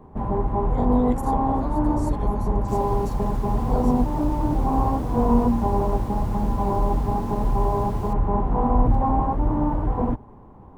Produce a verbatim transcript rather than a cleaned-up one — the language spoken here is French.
Et l'extrême résistance, c'est le ressentissement de